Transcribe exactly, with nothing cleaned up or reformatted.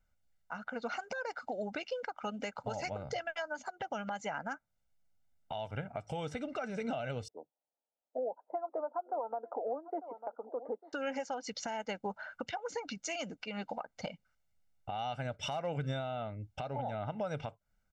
아, 그래도 한 달에 그거 오백인가 그런데 그거 어, 세금 맞아. 떼면은 삼백 얼마지 않아? 아, 그래? 아, 그 세금까지 생각 안 해봤어. 오, 세금 때문에 삼백 얼마인데 그 언제 집 사? 그럼 또 대출해서 집 사야 되고 그 평생 빚쟁이 느낌일 것 같아. 아, 그냥 바로 그냥 바로 어, 그냥 한 번에 받